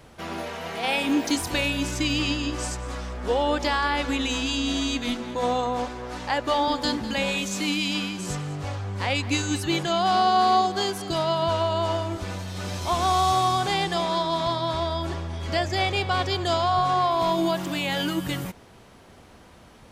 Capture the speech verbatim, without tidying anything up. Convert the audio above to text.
Empty spaces, what I believe in for, abandoned places, I goose with all the score. On and on, does anybody know what we are looking for?